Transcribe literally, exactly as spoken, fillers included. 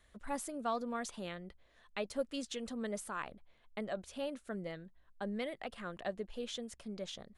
Pressing Valdemar's hand, I took these gentlemen aside, and obtained from them a minute account of the patient's condition.